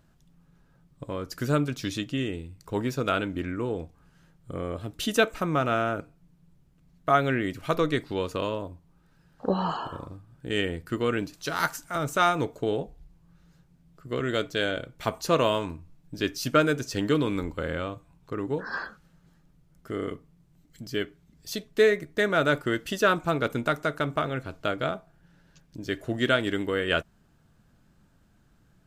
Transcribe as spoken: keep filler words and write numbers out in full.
어, 그 사람들 주식이 거기서 나는 밀로 어, 한 피자판만한 빵을 화덕에 구워서 와. 어, 예, 그거를 이제 쫙 쌓아, 쌓아놓고 그거를 이제 밥처럼 이제 집안에다 쟁겨 놓는 거예요. 그리고 그 이제 식대 때마다 그 피자 한 판 같은 딱딱한 빵을 갖다가 이제 고기랑 이런 거에 야